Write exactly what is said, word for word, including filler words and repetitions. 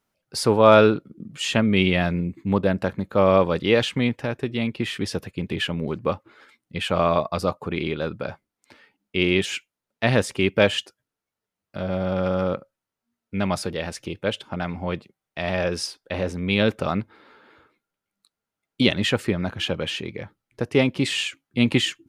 Szóval semmilyen modern technika, vagy ilyesmi, tehát egy ilyen kis visszatekintés a múltba, és a, az akkori életbe. És ehhez képest, ö, nem az, hogy ehhez képest, hanem hogy ehhez, ehhez méltan, ilyen is a filmnek a sebessége. Tehát ilyen kis, ilyen kis